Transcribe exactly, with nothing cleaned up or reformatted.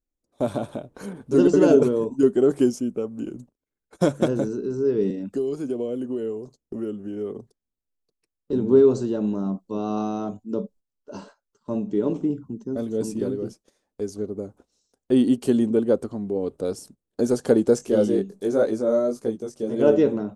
Yo ¿Esa creo persona que, del huevo? yo creo que sí también. Ese, ese se ve. ¿Cómo se llamaba el huevo? Se me olvidó. El Mm, huevo se llamaba... No, ah, Humpty Dumpty, Humpty Dumpty, algo Humpty así, algo Dumpty. así. Es verdad. Y, y qué lindo el gato con botas. Esas caritas que hace, Sí, esa, esas caritas que hace la cara grande. tierna.